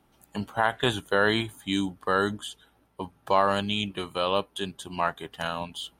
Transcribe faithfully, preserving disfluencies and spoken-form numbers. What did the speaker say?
In practice very few burghs of barony developed into market towns.